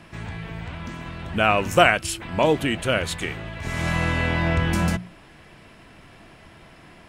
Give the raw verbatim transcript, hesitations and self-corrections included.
Now that's multitasking.